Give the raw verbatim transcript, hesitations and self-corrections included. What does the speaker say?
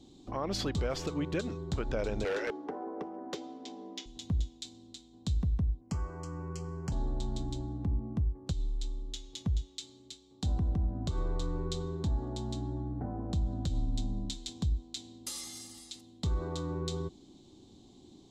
honestly best that we didn't put that in there.